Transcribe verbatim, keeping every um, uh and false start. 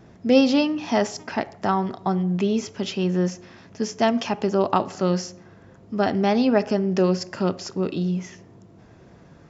Beijing has cracked down on these purchases to stem capital outflows but many reckon those curbs will ease